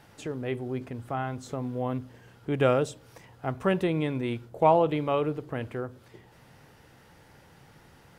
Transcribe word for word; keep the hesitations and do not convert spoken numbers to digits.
Maybe we can find someone who does. I'm printing in the quality mode of the printer.